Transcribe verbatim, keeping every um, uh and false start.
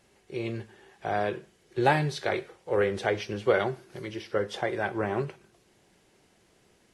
in uh, landscape orientation as well. Let me just rotate that round.